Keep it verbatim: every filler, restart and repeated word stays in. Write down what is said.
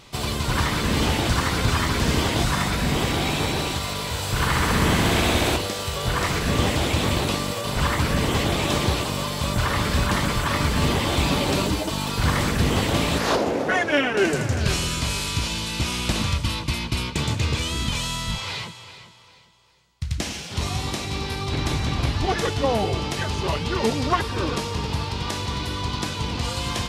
Look at go! It's a new record!